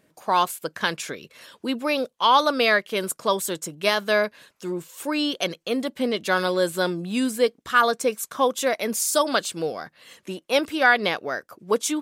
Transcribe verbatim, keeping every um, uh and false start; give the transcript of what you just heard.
across the country. We bring all Americans closer together through free and independent journalism, music, politics, culture, and so much more. The N P R Network, what you